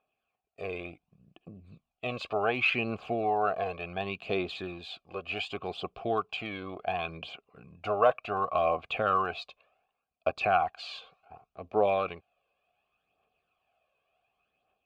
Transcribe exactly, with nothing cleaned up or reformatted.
a inspiration for, and in many cases, logistical support to, and director of terrorist attacks abroad.